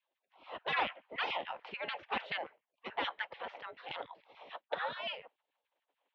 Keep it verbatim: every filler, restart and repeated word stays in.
Alright, now to your next question about the custom panels. I